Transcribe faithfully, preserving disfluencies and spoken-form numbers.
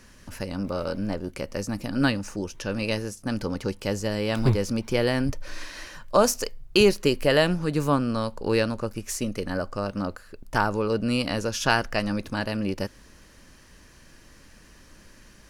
a fejembe a nevüket. Ez nekem nagyon furcsa, még ez, nem tudom, hogy hogy kezeljem, hogy ez mit jelent. Azt értékelem, hogy vannak olyanok, akik szintén el akarnak távolodni. Ez a sárkány, amit már említett.